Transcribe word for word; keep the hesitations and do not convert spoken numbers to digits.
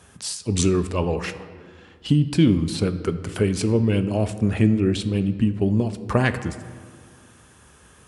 observed Alosha. He too said that the face of a man often hinders many people not practicing.